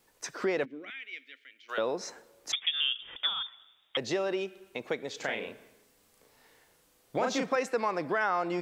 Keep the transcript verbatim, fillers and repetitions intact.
to create a variety of different drills, agility and quickness training. Once you place them on the ground, you